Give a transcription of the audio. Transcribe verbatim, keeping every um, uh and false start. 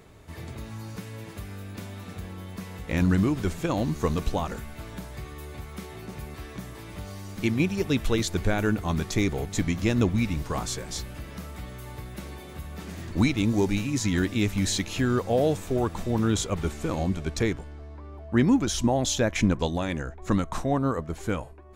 And remove the film from the plotter. Immediately place the pattern on the table to begin the weeding process. Weeding will be easier if you secure all four corners of the film to the table. Remove a small section of the liner from a corner of the film